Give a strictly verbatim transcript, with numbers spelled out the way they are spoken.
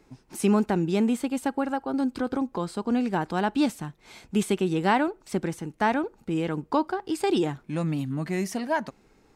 Simón también dice que se acuerda cuando entró Troncoso con el gato a la pieza. Dice que llegaron, se presentaron, pidieron coca y sería. Lo mismo que dice el gato.